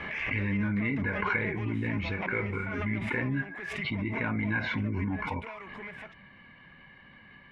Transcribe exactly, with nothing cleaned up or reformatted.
Elle est nommée d'après Willem Jacob Luyten, qui détermina son mouvement propre.